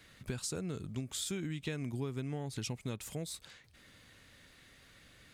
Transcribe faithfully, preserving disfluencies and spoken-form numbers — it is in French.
personnes. Donc ce week-end, gros événement, c'est le championnat de France.